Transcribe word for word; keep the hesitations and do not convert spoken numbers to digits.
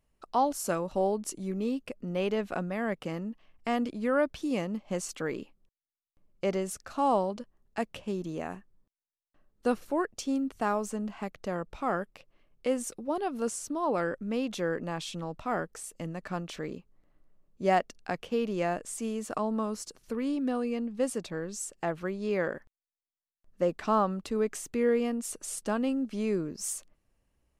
also holds unique Native American and European history. It is called Acadia. The fourteen thousand hectare park is one of the smaller major national parks in the country. Yet Acadia sees almost three million visitors every year. They come to experience stunning views,